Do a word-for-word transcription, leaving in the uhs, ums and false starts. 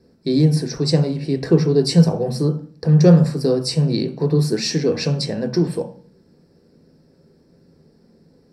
也因此出现了一批特殊的清扫公司，他们专门负责清理古都死逝者生前的住所。